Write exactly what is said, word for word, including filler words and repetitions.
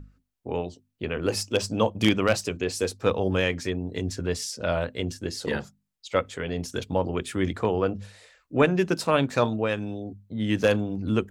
well, you know, let's let's not do the rest of this. Let's put all my eggs in into this uh, into this sort yeah. of structure and into this model, which is really cool. And when did the time come when you then looked